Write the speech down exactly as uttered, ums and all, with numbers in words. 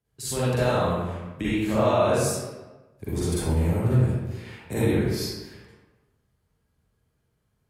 This went down because it was a twenty hour limit. Anyways,